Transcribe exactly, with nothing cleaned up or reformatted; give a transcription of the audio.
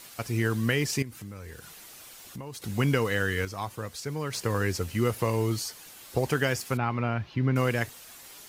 about to hear may seem familiar. Most window areas offer up similar stories of U F Os, poltergeist phenomena, humanoid activity,